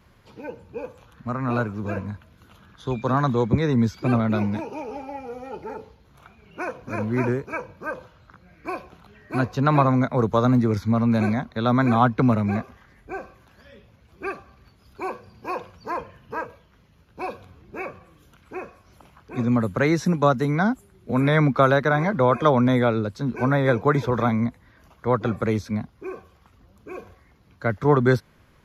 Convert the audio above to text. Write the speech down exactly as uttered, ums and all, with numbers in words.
மரம் நல்லா இருக்குது பாருங்க, சூப்பரான தோப்புங்க, இதை மிஸ் பண்ண வேண்டாமுங்க. வீடு நான் சின்ன மரம்ங்க, ஒரு பதினஞ்சு வருஷம் மரம் தானுங்க, எல்லாமே நாட்டு மரம்ங்க. இதோட ப்ரைஸ்ன்னு பார்த்தீங்கன்னா ஒன்னே முக்கால் ஏக்கராங்க, டோட்டலாக ஒன்னே கால் லட்சம் ஒன்னே கால் கோடி சொல்கிறாங்க டோட்டல் ப்ரைஸுங்க. Cut road base